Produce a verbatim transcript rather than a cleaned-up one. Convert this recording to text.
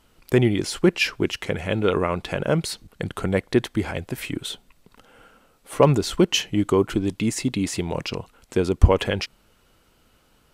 Then you need a switch which can handle around ten amps and connect it behind the fuse. From the switch you go to the D C D C module. There's a potential